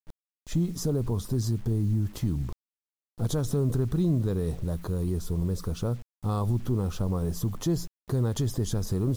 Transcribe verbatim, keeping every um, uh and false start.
și să le posteze pe YouTube. Această întreprindere, dacă e să o numesc așa, a avut un așa mare succes că în aceste șase luni